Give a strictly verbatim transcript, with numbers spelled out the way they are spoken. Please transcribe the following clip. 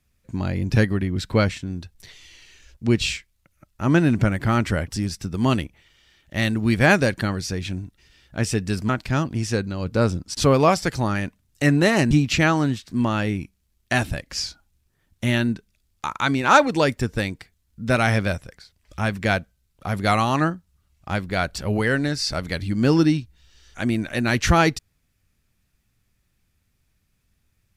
My integrity was questioned, which I'm an independent contractor, used to the money. And we've had that conversation. I said, does not count? He said, no, it doesn't. So I lost a client, and then he challenged my ethics. And I mean, I would like to think that I have ethics. I've got, I've got honor. I've got awareness. I've got humility. I mean, and I try to